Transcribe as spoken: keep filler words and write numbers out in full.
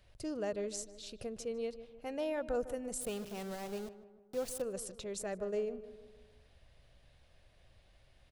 Two letters, she continued, and they are both in the same handwriting. Your solicitors, I believe.